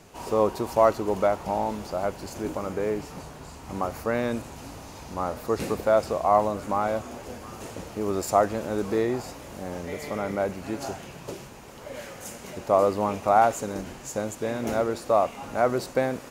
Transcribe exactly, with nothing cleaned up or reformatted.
So too far to go back home, so I have to sleep on a base. And my friend, my first professor, Arlen Maya, he was a sergeant at the base, and that's when I met jiu-jitsu. He taught us one class, and then since then, never stopped. Never spent